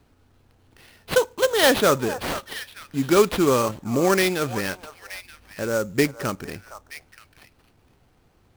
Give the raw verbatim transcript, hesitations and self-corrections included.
So let me ask y'all this. You go to a morning event at a big company.